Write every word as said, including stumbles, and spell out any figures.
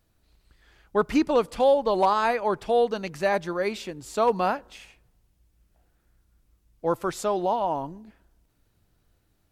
where people have told a lie or told an exaggeration so much or for so long